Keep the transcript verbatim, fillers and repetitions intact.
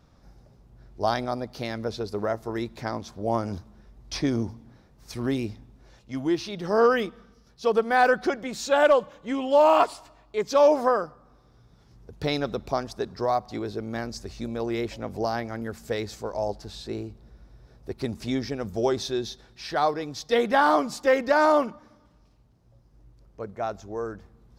Lying on the canvas as the referee counts one, two, three. You wish he'd hurry so the matter could be settled. You lost. It's over. The pain of the punch that dropped you is immense. The humiliation of lying on your face for all to see. The confusion of voices shouting, stay down, stay down. But God's word